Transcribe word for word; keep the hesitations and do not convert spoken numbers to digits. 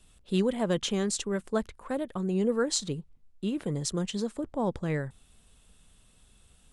He would have a chance to reflect credit on the university, even as much as a football player.